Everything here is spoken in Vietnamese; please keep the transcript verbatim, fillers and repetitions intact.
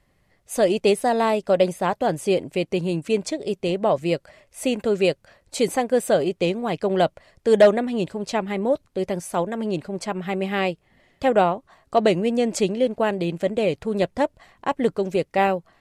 Sở Y tế Gia Lai có đánh giá toàn diện về tình hình viên chức y tế bỏ việc, xin thôi việc, chuyển sang cơ sở y tế ngoài công lập từ đầu năm hai nghìn không trăm hai mươi mốt tới tháng sáu năm hai nghìn không trăm hai mươi hai. Theo đó, có bảy nguyên nhân chính liên quan đến vấn đề thu nhập thấp, áp lực công việc cao,